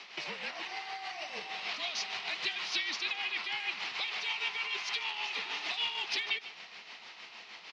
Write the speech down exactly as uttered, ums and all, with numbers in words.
Cross, and Dempsey's denied again, and Donovan has scored! Oh, can you...